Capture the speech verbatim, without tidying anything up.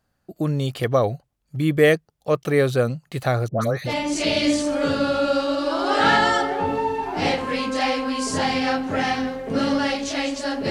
उननि खेबाव विवेक अत्रेयजों दिथाहोजानाय